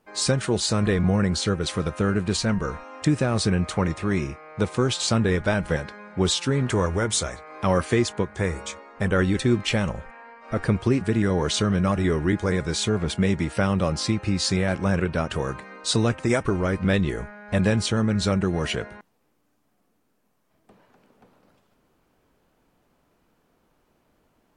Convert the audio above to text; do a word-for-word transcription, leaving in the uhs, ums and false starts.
Central Sunday morning service for the third of December, two thousand twenty-three, the first Sunday of Advent, was streamed to our website, our Facebook page, and our YouTube channel. A complete video or sermon audio replay of this service may be found on c p c atlanta dot org. Select the upper right menu, and then Sermons under Worship.